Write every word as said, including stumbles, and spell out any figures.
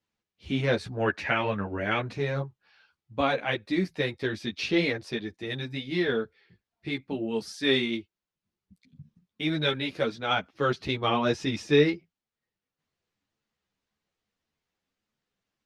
he has more talent around him. But I do think there's a chance that at the end of the year, people will see, even though Nico's not first team All S E C,